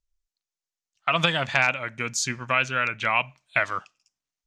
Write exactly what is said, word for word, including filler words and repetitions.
I don't think I've had a good supervisor at a job ever.